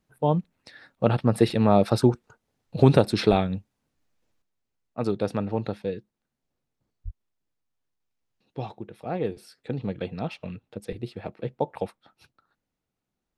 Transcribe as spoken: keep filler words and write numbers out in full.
Form und hat man sich immer versucht runterzuschlagen. Also, dass man runterfällt. Boah, gute Frage. Das könnte ich mal gleich nachschauen. Tatsächlich, ich habe echt Bock drauf.